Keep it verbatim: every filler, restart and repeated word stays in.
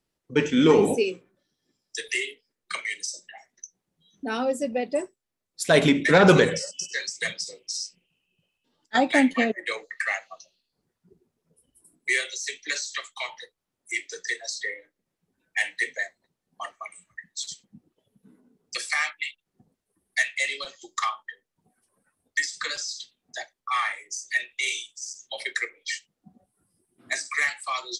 a bit low. I see. The day communism died. Now is it better? Slightly, rather better. Themselves. I can't hear. Without grandmother. We are the simplest of cotton, eat the thinnest air, and depend on money. The family and anyone who counted discussed that eyes and days of a cremation. As grandfathers